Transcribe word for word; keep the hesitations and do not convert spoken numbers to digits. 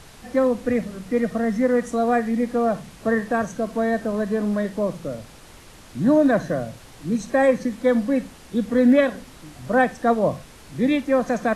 Хотел перефразировать слова великого пролетарского поэта Владимира Маяковского. Юноша, мечтающий кем быть, и пример брать с кого? Берите его со